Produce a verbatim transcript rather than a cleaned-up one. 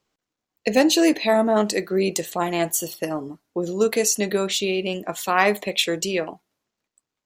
Eventually Paramount agreed to finance the film, with Lucas negotiating a five-picture deal.